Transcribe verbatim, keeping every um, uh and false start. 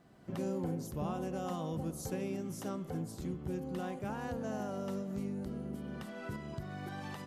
Go and spoil it all, but saying something stupid like I love you.